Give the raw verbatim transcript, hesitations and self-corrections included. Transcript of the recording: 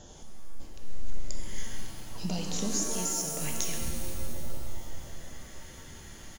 бойцовские собаки.